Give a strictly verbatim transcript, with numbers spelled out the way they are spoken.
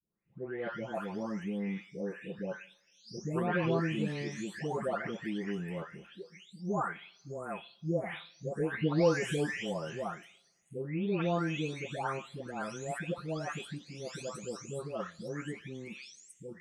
Maybe you have to have a run game that, that if they have a run game, your quarterback can't be your leading rusher. Right, right, yeah. The, the way that they play. Right. They need a running game to balance them out. I mean, after the playoffs, they're teaching us about the Bills. They're a very good team. They're